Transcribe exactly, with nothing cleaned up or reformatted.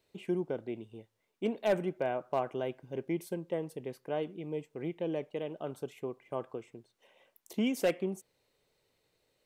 शुरू कर देनी है। In every part like repeat sentence, describe image, retell lecture and answer short short questions. Three seconds